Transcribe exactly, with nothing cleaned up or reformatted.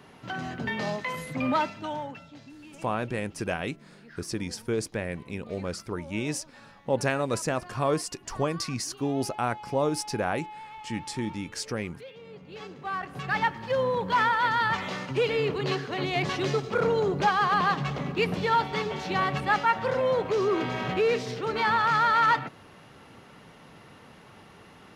Fire banned today, the city's first ban in almost three years. While down on the south coast, twenty schools are closed today due to the extreme.